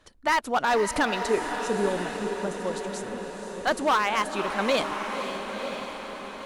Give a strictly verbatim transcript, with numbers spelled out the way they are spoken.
That's what I was coming to, said the old man, less boisterously. That's why I asked you to come in.